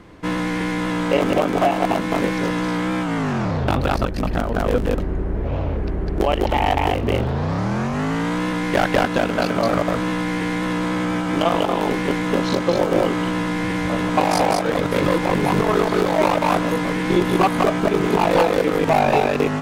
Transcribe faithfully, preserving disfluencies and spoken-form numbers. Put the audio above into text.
And one last one. Sounds like something out there. What happened? Got got out of that car. No, the, the storm. Oh, okay.